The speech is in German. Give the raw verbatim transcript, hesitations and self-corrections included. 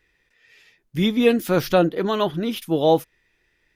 Vivien verstand immer noch nicht, worauf